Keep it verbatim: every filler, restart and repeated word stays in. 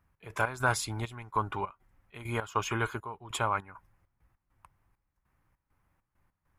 Eta ez da sinesmen kontua, egia soziologiko hutsa baino.